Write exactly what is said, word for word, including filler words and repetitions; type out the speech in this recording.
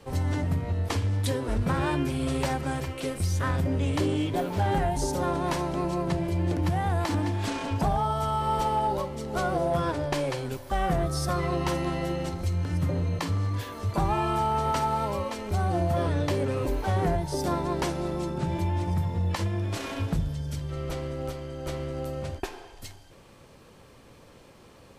to remind me of the gifts I need a verse on. Yeah. Oh, oh, I need a bird song. Oh, oh, a little bird song.